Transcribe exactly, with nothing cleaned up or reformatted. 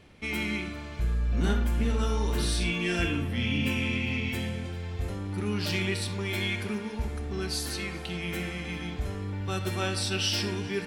Напела осень о любви, кружились мы круг пластинки, под вальса Шуберт.